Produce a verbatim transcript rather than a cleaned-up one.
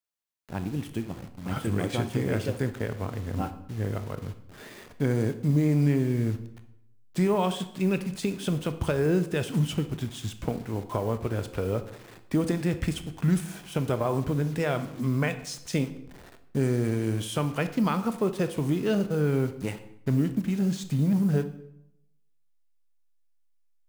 Der er alligevel et stykke vej. Man Nej, det ikke, det, altså, dem kan jeg bare ikke, Nej. Det kan jeg ikke arbejde med. Øh, men øh, det var også en af de ting, som så prægede deres udtryk på det tidspunkt, det var coveret på deres plader. Det var den der petroglyf, som der var ude på den der mandsting, øh, som rigtig mange har fået tatoveret. Øh, ja. Jeg mødte en bil, der hed Stine, hun havde